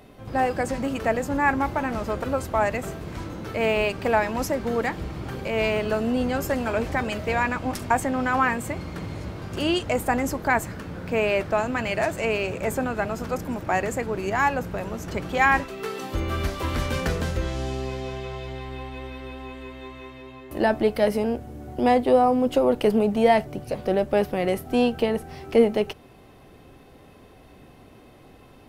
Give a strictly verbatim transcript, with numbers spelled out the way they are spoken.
La educación digital es un arma para nosotros los padres eh, que la vemos segura. Eh, los niños tecnológicamente van a, hacen un avance y están en su casa, que de todas maneras eh, eso nos da a nosotros como padres seguridad, los podemos chequear. La aplicación me ha ayudado mucho porque es muy didáctica. Tú le puedes poner stickers, que si te